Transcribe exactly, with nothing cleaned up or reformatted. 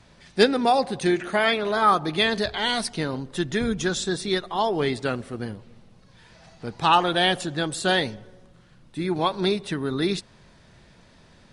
Then the multitude, crying aloud, began to ask him to do just as he had always done for them. But Pilate answered them, saying, Do you want me to release